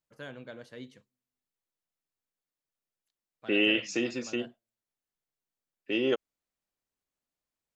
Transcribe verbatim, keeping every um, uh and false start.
persona nunca lo haya dicho. Para sí, sí, sí, sí. Sí,